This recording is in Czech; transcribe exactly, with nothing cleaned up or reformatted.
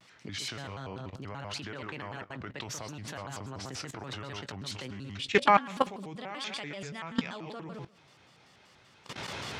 Když to sázníte a vlastně si prožil v tom čtení. Štěpán Vondráš, také známý autor.